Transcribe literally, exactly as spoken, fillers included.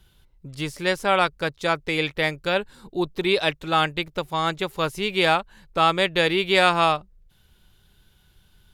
जिसलै साढ़ा कच्चा तेल टैंकर उत्तरी अटलांटिक तफान च फसी गेआ तां में डरी गेआ हा।